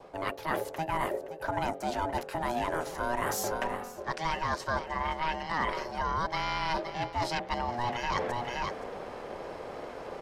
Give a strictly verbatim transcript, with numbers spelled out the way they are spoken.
Den här kraftigare kommer inte jobbet kunna genomföras. Att lägga asfalt när det regnar, ja det är i princip en omöjlighet.